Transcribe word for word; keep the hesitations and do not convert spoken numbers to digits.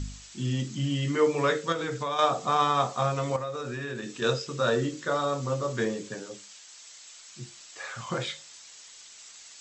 E, e meu moleque vai levar a, a namorada dele, que essa daí, cara, manda bem, entendeu? Então, acho